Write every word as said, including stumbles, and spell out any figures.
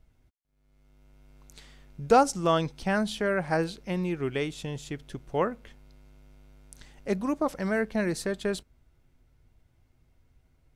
Does lung cancer has any relationship to pork? A group of American researchers